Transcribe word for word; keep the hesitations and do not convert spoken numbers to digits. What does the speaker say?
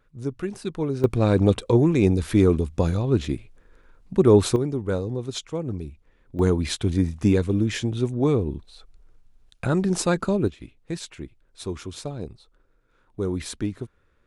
The principle is applied not only in the field of biology, but also in the realm of astronomy, where we study the evolutions of worlds, and in psychology, history, social science, where we speak of